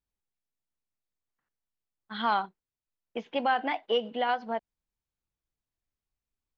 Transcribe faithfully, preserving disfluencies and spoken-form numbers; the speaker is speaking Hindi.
हाँ, इसके बाद ना एक गिलास भर।